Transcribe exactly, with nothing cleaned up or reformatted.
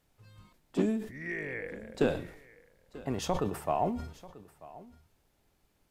Du, te. En in sommige gevallen